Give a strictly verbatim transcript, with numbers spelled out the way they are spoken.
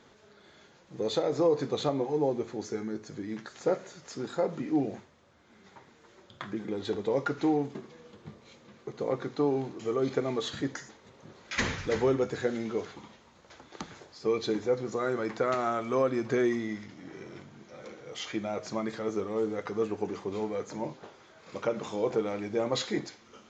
הדרשה הזאת היא דרשה מאוד מאוד מפורסמת, והיא קצת צריכה ביאור, בגלל שבתורה כתוב, בתורה כתוב, ולא ייתן המשחית לבוא אל בתיכם לנגוף. זאת אומרת שיציאת מצרים הייתה לא על ידי השכינה עצמה, נקרא לזה, לא על ידי הקדוש ברוך הוא בכבודו ובעצמו, מכת בכורות, אלא על ידי המשחית.